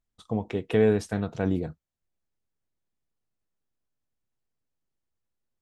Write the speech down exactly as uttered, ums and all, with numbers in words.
Es como que Quevedo está en otra liga.